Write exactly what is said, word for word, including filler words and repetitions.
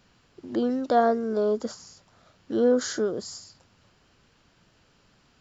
Linda needs new shoes.